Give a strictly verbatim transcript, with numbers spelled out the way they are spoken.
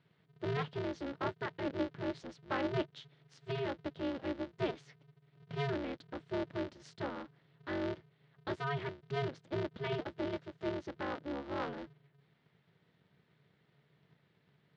The mechanism of that opening process by which sphere became oval disc, pyramid a four-pointed star, and, as I had glimpsed in the play of the little things about Norhala,